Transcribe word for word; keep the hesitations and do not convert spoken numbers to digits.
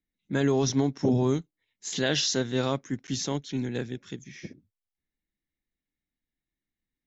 Malheureusement pour eux, Slash s'avéra plus puissant qu'ils ne l'avaient prévu.